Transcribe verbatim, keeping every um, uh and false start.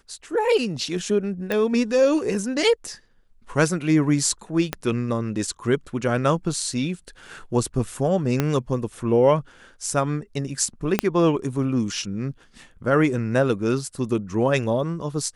Strange you shouldn't know me, though, isn't it? Presently re-squeaked the nondescript, which I now perceived was performing upon the floor some inexplicable evolution, very analogous to the drawing on of a